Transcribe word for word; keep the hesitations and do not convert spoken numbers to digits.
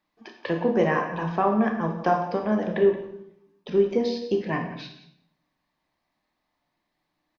recuperar la fauna autòctona del riu: truites i crancs.